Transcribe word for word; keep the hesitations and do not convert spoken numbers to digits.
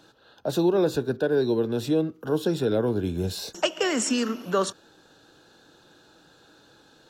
asegura la secretaria de Gobernación, Rosa Isela Rodríguez. Hay que decir dos